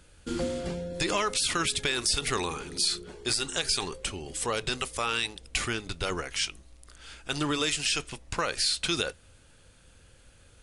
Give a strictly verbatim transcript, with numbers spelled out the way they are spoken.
The A R P S First Band Centerlines is an excellent tool for identifying trend direction and the relationship of price to that